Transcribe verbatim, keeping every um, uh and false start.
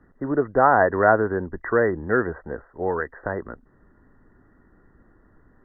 he would have died rather than betray nervousness or excitement.